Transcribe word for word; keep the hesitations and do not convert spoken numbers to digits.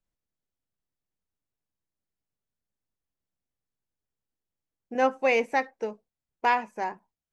No fue exacto. Pasa.